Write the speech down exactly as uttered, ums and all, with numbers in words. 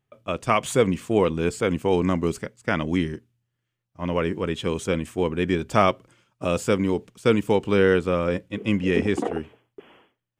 a top seventy-four list. seventy-four number was kind of weird. I don't know why they, why they chose seventy-four, but they did a top uh, seventy, seventy-four players uh, in N B A history.